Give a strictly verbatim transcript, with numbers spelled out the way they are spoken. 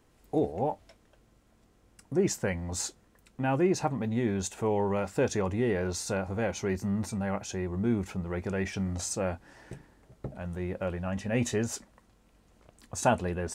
Or these things. Now these haven't been used for uh, thirty odd years uh, for various reasons, and they were actually removed from the regulations uh, in the early nineteen eighties. Sadly, there's